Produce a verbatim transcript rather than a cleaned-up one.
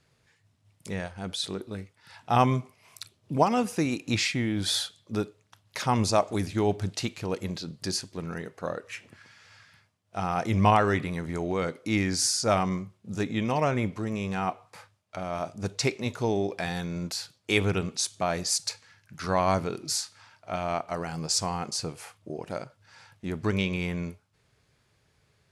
Yeah, absolutely. Um, one of the issues that comes up with your particular interdisciplinary approach, uh, in my reading of your work, is um, that you're not only bringing up uh, the technical and evidence-based drivers uh, around the science of water, you're bringing in